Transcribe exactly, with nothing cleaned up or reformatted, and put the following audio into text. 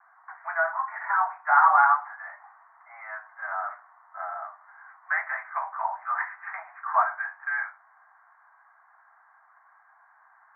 when I look at how we dial out today and uh, uh, make a phone call, you know, that's changed quite a bit too.